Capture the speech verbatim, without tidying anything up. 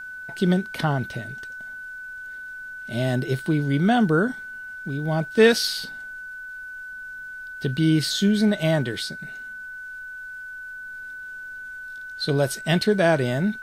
document content. And if we remember, we want this to be Susan Anderson. So let's enter that in.